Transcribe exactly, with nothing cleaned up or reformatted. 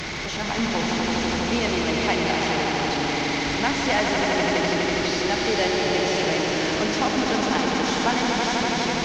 Ich habe einen Wunsch. Wir nehmen keine weiteren Menschen. Mach sie also wieder mit, schnapp dir deinen Lieblingsdrink und tauch mit uns ein. Spannende Geschichte.